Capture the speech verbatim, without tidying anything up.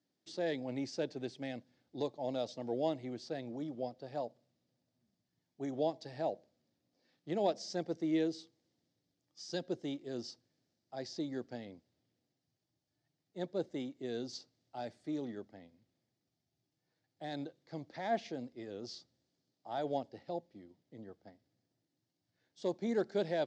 saying when he said to this man, look on us, number one, he was saying we want to help. We want to help. You know what sympathy is? Sympathy is, I see your pain. Empathy is, I feel your pain. And compassion is, I want to help you in your pain. So Peter could have